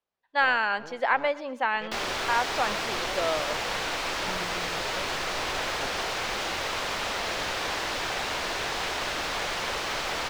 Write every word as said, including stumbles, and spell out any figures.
那其实安倍晋三他算是一个，嗯，